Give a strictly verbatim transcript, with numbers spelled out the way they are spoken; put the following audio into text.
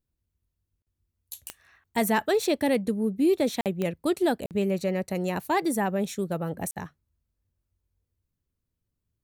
A zaɓen shekarar dubu biyu da sha biyar, Goodluck Ebele Jonathan ya faɗi zaɓen shugaban ƙasa.